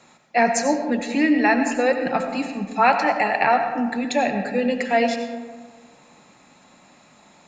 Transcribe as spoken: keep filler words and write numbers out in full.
Er zog mit vielen Landsleuten auf die vom Vater ererbten Güter im Königreich